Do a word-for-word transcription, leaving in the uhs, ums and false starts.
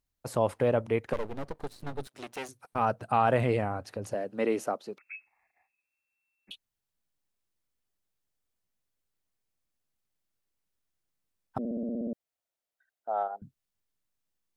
Software update करोगे ना तो कुछ ना कुछ ग्लिचेस आ, आ रहे हैं आजकल शायद मेरे हिसाब से तो। हाँ